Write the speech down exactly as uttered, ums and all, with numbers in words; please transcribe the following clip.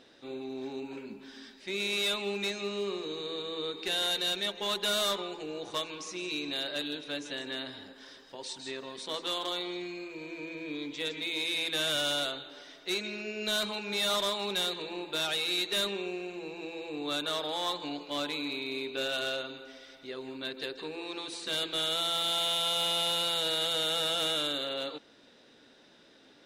في يوم كان مقداره خمسين ألف سنة فاصبر صبرا جميلا إنهم يرونه بعيدا ونراه قريبا يوم تكون السماء